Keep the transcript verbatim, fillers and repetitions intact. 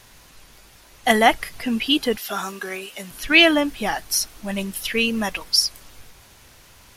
Elek competed for Hungary in three Olympiads, winning three medals.